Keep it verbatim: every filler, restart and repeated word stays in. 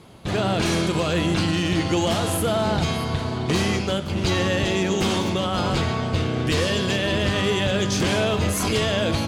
Как твои глаза, и над ней луна белее, чем снег.